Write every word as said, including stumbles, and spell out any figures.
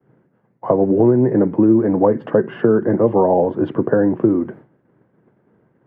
while a woman in a blue and white striped shirt and overalls is preparing food.